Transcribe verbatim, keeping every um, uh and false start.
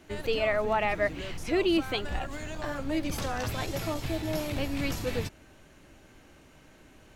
theater or whatever, who do you think of? Uh, movie stars like Nicole Kidman, maybe Reese Witherspoon.